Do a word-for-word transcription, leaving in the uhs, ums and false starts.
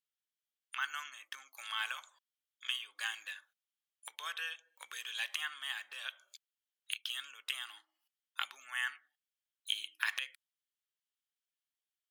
ma nonge tung kumalo me Uganda. Obote obedo latin me adek i kin lutino abungwen i Atek.